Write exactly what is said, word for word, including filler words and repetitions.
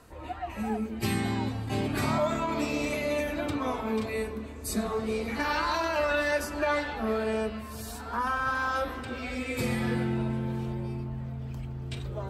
Call me in the morning, tell me how last night went. I'm here.